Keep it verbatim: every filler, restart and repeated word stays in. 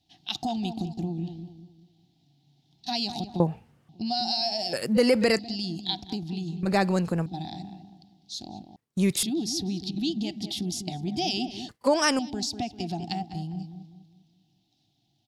Ako ang may control. Kaya ko to. Ma uh, deliberately, actively, magagawan ko ng paraan. So, you choose. We, we get to choose every day kung anong perspective ang ating